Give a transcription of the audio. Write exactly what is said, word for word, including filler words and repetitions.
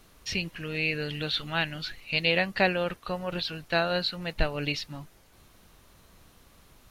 incluidos los humanos, generan calor como resultado de su metabolismo.